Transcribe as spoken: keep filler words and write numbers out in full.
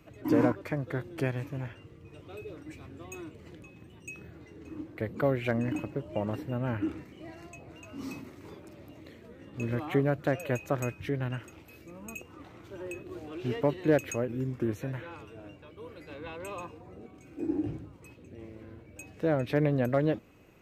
Chạy là khăn cực kia đây thế này. Cái câu răng này phải bỏ nó thế nào. Là chưa nó chạy kia cho là chưa nè. Thì bóp liệt khỏi in từ thế này. Thế là trên này nhà đó nhận